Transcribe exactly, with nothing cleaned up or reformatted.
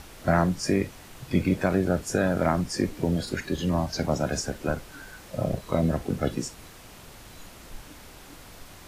v rámci digitalizace, v rámci průmyslu čtyři tečka nula třeba za deset let kolem roku dva tisíce.